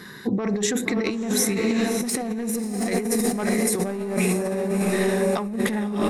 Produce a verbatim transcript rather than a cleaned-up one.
وبرضه أشوف كده إيه نفسي مثلًا أنزّل منتجاتي في market صغير، أو ممكن أعمل